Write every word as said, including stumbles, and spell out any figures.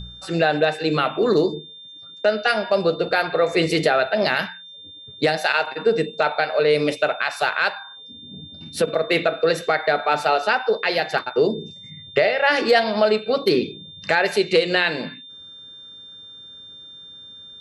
sembilan belas lima puluh tentang pembentukan Provinsi Jawa Tengah yang saat itu ditetapkan oleh Mister Asaad seperti tertulis pada pasal satu ayat satu, daerah yang meliputi karesidenan